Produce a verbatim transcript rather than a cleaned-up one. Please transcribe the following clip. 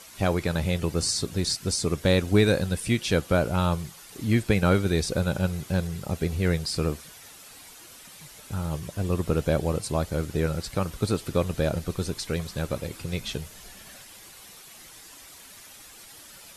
how we're going to handle this this this sort of bad weather in the future. But um, you've been over this, and and and I've been hearing sort of um, a little bit about what it's like over there, and it's kind of because it's forgotten about, and because Extreme's now got that connection.